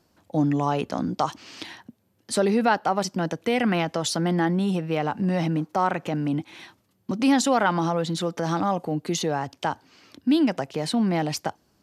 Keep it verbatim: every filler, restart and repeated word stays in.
on laitonta. Se oli hyvä, että avasit noita termejä tuossa. Mennään niihin vielä myöhemmin tarkemmin. Mutta ihan suoraan mä haluaisin sulta tähän alkuun kysyä, että minkä takia sun mielestä